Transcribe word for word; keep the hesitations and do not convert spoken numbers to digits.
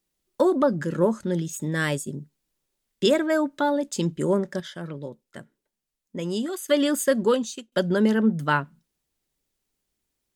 Оба грохнулись на земь. Первая упала чемпионка Шарлотта. На нее свалился гонщик под номером два.